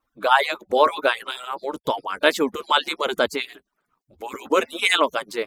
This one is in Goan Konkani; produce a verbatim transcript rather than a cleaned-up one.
गायक बरो गायना म्हूण तोमाटां शेंवटून मारलीं मरे ताचेर. बरोबर न्ही हें लोकांचें.